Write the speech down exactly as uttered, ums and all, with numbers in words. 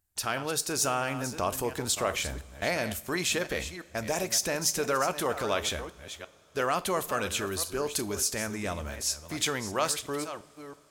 Timeless design and thoughtful construction, and free shipping, and that extends to their outdoor collection. Their outdoor furniture is built to withstand the elements, featuring rust-proof,